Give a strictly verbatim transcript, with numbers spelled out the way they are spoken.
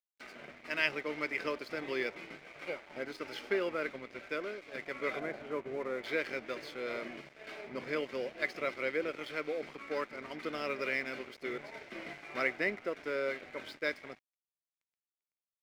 En eigenlijk ook met die grote stembiljetten. Ja. Ja, dus dat is veel werk om het te tellen. Ik heb burgemeesters ook horen zeggen dat ze nog heel veel extra vrijwilligers hebben opgeport en ambtenaren erheen hebben gestuurd. Maar ik denk dat de capaciteit van het